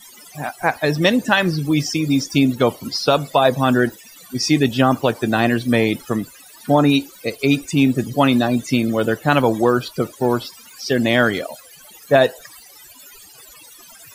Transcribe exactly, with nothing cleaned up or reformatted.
as many times as we see these teams go from sub five hundred, we see the jump like the Niners made from twenty eighteen to twenty nineteen, where they're kind of a worst to first scenario. That